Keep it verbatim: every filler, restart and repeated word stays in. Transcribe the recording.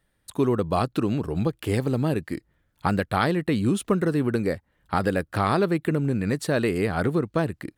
ஸ்கூலோட பாத்ரூம் ரொம்ப கேவலமா இருக்கு. அந்த டாய்லெட்டை யூஸ் பண்றதை விடுங்க, அதுல கால வைக்கணும்னு நினைச்சாலே அருவருப்பா இருக்கு.